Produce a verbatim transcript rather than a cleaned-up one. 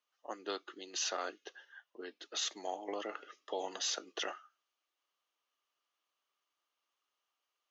on the queen side with a smaller pawn center.